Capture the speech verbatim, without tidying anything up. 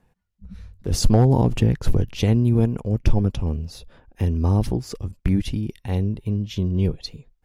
The small objects were genuine automatons and marvels of beauty and ingenuity.